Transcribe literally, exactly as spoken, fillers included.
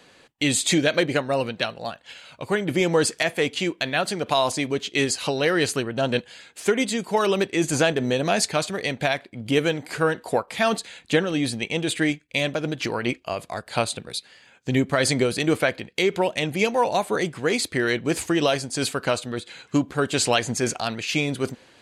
is too. That might become relevant down the line. According to VMware's F A Q announcing the policy, which is hilariously redundant, thirty-two core limit is designed to minimize customer impact given current core counts, generally used in the industry and by the majority of our customers. The new pricing goes into effect in April, and VMware will offer a grace period with free licenses for customers who purchase licenses on machines with